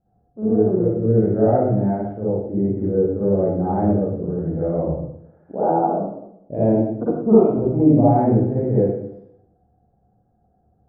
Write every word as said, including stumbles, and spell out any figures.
We're, we're going to drive to Nashville, see Incubus. There were like nine of us that were going to go. Wow. And between buying the tickets